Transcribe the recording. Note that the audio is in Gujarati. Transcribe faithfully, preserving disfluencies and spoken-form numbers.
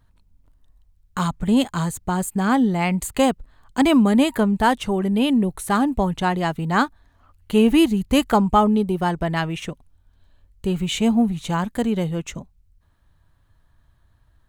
આપણે આસપાસના લેન્ડસ્કેપ અને મને ગમતા છોડને નુકસાન પહોંચાડ્યા વિના કેવી રીતે કમ્પાઉન્ડની દિવાલ બનાવીશું તે વિશે હું વિચાર કરી રહ્યો છું.